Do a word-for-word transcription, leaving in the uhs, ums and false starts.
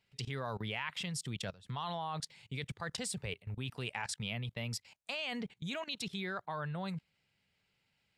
to hear our reactions to each other's monologues, you get to participate in weekly Ask Me Anythings, and you don't need to hear our annoying